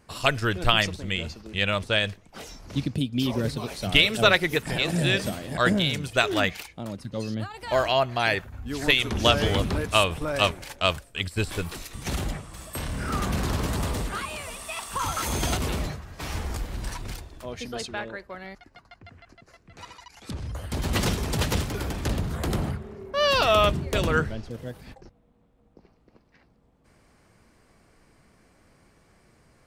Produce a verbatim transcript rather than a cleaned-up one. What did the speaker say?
a hundred times me. You know what I'm saying? You could peek me aggressively. Sorry. Games that, that I could get tainted in are games that like I don't know what took over me. Are on my same level of of, of of existence. Oh, she's like back right corner. Ah, pillar.